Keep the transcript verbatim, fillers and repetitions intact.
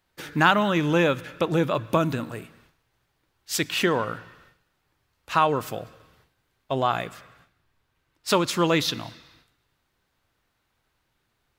not only live, but live abundantly, secure, powerful, alive. So it's relational.